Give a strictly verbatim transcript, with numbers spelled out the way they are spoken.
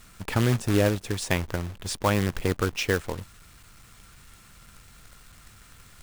I come into the editor's sanctum, displaying the paper cheerfully.